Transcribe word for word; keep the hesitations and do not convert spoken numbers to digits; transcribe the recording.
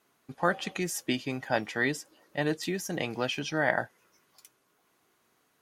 in Portuguese-speaking countries, and its use in English is rare.